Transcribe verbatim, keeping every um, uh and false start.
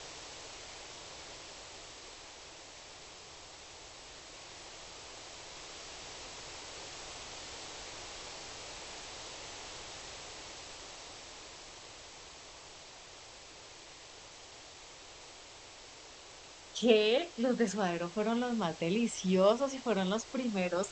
Que los de suadero fueron los más deliciosos y fueron los primeros